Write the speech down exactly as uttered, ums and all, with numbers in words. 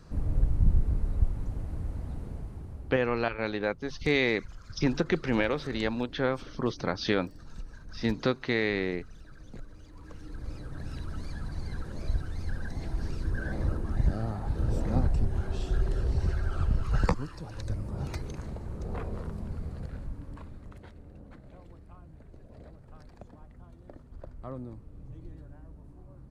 Pero la realidad es que siento que primero sería mucha frustración. Siento que 야, 기가 막히네. 씨. 그걸 또 알겠다는 거야? I don't know.